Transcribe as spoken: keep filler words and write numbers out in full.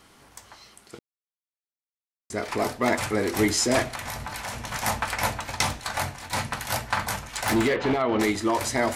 So that plug back, let it reset. And you get to know on these locks how